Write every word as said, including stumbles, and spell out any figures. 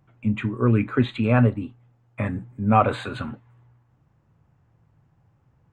into early Christianity and Gnosticism.